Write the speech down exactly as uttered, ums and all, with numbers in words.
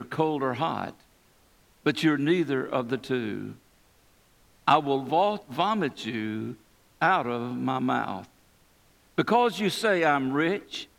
cold or hot, but you're neither of the two. I will vomit you out of my mouth. Because you say, I'm rich